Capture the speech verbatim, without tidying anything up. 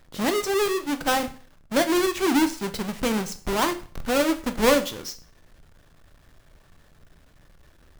Gentlemen, he cried, let me introduce you to the famous Black Pearl of the Gorges.